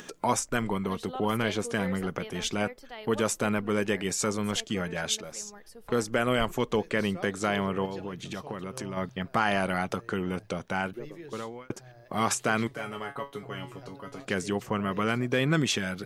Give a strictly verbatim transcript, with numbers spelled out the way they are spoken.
Azt nem gondoltuk volna, és az tényleg meglepetés lett, hogy aztán ebből egy egész szezonos kihagyás lesz. Közben olyan fotók keringtek Zionról, hogy gyakorlatilag ilyen pályára álltak körülötte a tárgyat, akkora volt. Aztán utána már kaptunk olyan fotókat, hogy kezd jó formában lenni, de én nem is erre,